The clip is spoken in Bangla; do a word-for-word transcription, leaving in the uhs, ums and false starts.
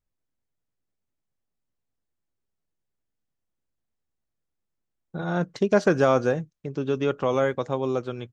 আহ ঠিক আছে, যাওয়া যায়, কিন্তু যদিও ট্রলারের কথা বলার জন্য